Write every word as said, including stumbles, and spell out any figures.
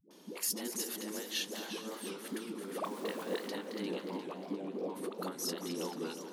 Extensive damage to Rome, whatever attempting a movement of Constantinople.